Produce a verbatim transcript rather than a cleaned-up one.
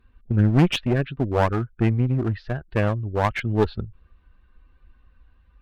When they reached the edge of the water, they immediately sat down to watch and listen.